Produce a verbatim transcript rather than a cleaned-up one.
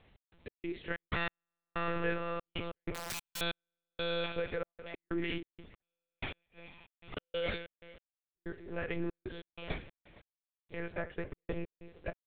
letting loose. It's actually